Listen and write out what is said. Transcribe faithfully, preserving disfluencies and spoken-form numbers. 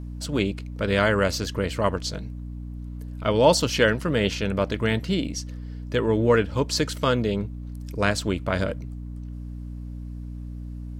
this week by the IRS's Grace Robertson. I will also share information about the grantees that were awarded Hope six funding last week by H U D.